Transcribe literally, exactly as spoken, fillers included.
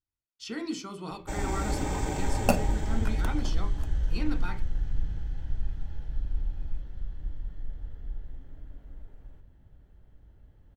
Sharing these shows will help create awareness of what the guests are taking the time to be on the show and the podcast.